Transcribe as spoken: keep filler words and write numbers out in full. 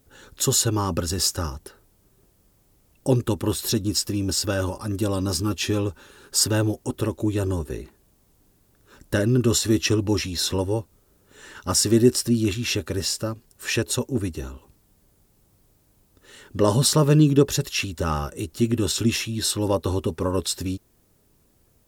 co se má brzy stát. On to prostřednictvím svého anděla naznačil svému otroku Janovi. Ten dosvědčil Boží slovo a svědectví Ježíše Krista vše, co uviděl. Blahoslavený, kdo předčítá, i ti, kdo slyší slova tohoto proroctví